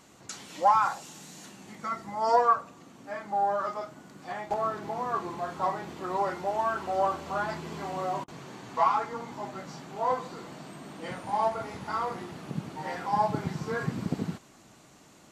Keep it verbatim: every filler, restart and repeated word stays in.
Why? Because more and more of the tank, more and more of them are coming through, and more and more fracking oil, volume of explosives in Albany County and Albany City.